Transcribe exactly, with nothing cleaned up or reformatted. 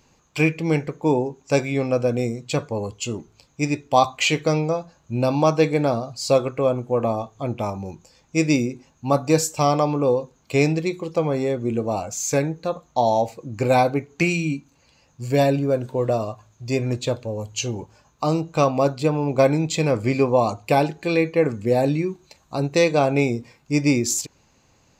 ట్రీట్మెంట్కు తగి ఉన్నదని చెప్పవచ్చు. ఇది పాక్షికంగా నమ్మదగిన సగటు అని కూడా అంటాము. ఇది మధ్యస్థానంలో కేంద్రీకృతమయ్యే విలువ, సెంటర్ ఆఫ్ గ్రావిటీ వాల్యూ అని కూడా దీనిని చెప్పవచ్చు. అంక మధ్యమం గణించిన విలువ, క్యాలిక్యులేటెడ్ వాల్యూ. అంతేగాని ఇది